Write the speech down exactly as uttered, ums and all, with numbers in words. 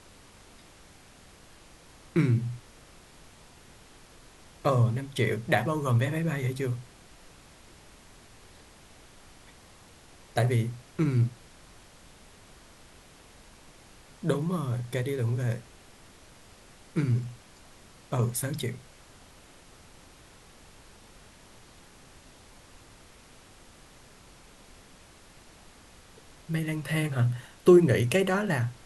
Ừ. Ờ, năm triệu đã bao gồm vé máy bay hay chưa? Tại vì ừ, đúng rồi, cả đi lẫn về. Ừ. Ừ, sáu triệu. Mây lang thang hả? Tôi nghĩ cái đó là